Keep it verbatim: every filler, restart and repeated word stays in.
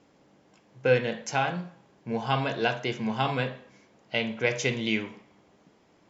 Bernard Tan Mohamed Latiff Mohamed and Gretchen Liu